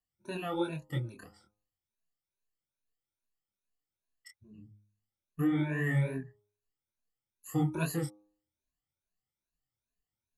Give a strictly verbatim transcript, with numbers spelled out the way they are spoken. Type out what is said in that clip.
de las buenas técnicas. Eh, Fue un placer.